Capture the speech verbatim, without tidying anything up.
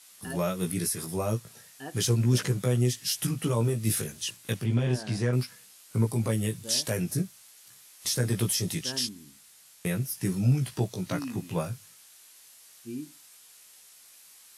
revelado, a vir a ser revelado, mas são duas campanhas estruturalmente diferentes. A primeira, se quisermos, é uma campanha distante, distante em todos os sentidos. Distante, teve muito pouco contacto popular.